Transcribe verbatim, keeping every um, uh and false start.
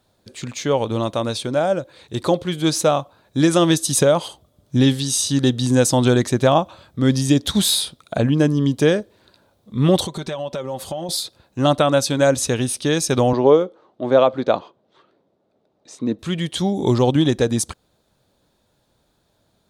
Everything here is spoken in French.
culture de l'international et qu'en plus de ça, les investisseurs, les V C, les business angels, et cetera, me disaient tous à l'unanimité « Montre que tu es rentable en France, l'international c'est risqué, c'est dangereux, on verra plus tard ». Ce n'est plus du tout aujourd'hui l'état d'esprit.